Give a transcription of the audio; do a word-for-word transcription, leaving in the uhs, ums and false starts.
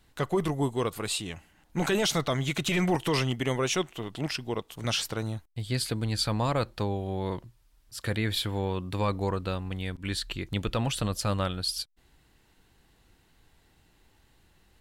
Какой другой город в России? Ну, конечно, там Екатеринбург тоже не берем в расчет, это лучший город в нашей стране. Если бы не Самара, то, скорее всего, два города мне близки. Не потому что национальность.